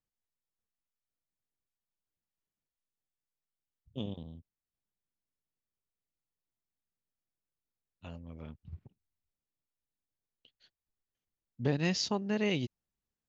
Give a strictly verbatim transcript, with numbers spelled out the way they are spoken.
Hmm, anladım. Ben en son nereye gittim?